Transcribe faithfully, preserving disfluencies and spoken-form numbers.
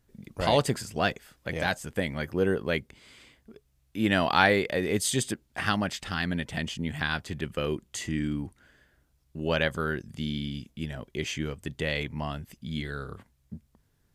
right. politics is life. Like yeah. that's the thing. Like literally, like you know, I it's just how much time and attention you have to devote to whatever the you know issue of the day, month, year,